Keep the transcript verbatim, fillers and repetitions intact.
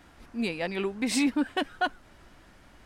Nie, ja nie lubię zimy.